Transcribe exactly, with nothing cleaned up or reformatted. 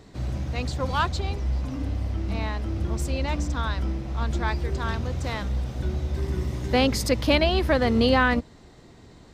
Thanks for watching, and we'll see you next time on Tractor Time with Tim. Thanks to Kenny for the neon